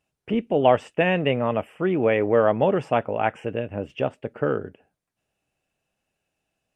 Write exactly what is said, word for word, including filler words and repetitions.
People are standing on a freeway where a motorcycle accident has just occurred.